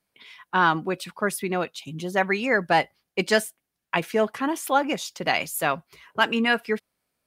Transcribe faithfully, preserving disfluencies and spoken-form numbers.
um, which of course we know it changes every year, but it just, I feel kind of sluggish today. So let me know if you're